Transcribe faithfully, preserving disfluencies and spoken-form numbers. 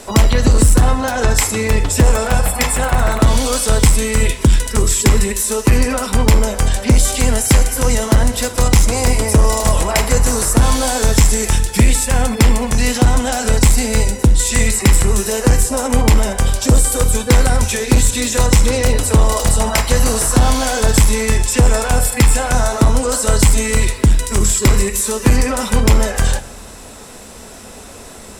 اگه دوستم ندستی چرا رفتی تنها گذاشتی دور شدی تو بی بهونه هیچکی مثل توی من که پاس نیست تو اگه دوستم نداشتی پیشم میموندی غم نداشتی چیزی تو دلت نمونه جز تو تو دلم که هیچکی جاش نیست تو تو اگه دوستم نداشتی چرا رفتی تنها گذاشتی دور شدی تو بی بهونه